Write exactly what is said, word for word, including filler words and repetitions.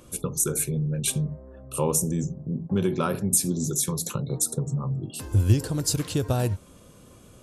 noch sehr vielen Menschen draußen, die mit der gleichen Zivilisationskrankheit zu kämpfen haben wie ich. Willkommen zurück hier bei